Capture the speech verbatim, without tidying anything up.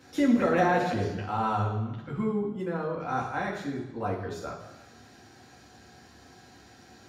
Kim Kardashian, um, who, you know, uh, I actually like her stuff.